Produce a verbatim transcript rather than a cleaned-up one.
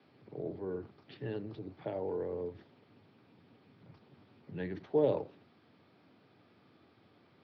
over ten to the power of negative twelve.